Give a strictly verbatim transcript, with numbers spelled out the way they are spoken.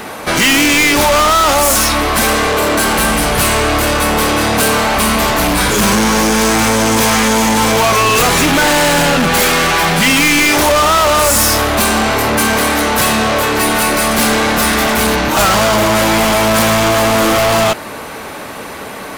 He was what a lucky man he was. Ah.